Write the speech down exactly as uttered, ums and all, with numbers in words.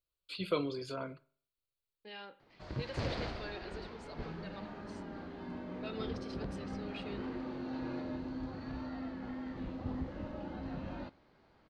FIFA, muss ich sagen. Ja, nee, das verstehe ich voll. Also ich muss es auch mal wieder machen. Das war immer richtig witzig, so schön.